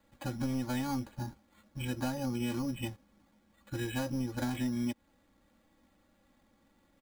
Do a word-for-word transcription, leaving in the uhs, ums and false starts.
To zdumiewające, że dają je ludzie, którzy żadnych wrażeń nie